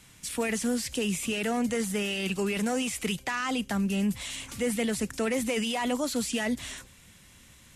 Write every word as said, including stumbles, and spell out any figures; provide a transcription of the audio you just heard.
Esfuerzos que hicieron desde el gobierno distrital y también desde los sectores de diálogo social